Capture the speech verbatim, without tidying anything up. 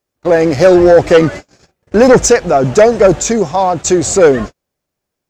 Hill walking. Little tip though, don't go too hard too soon.